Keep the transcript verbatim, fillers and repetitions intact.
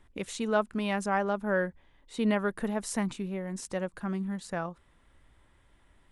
If she loved me as I love her, she never could have sent you here instead of coming herself."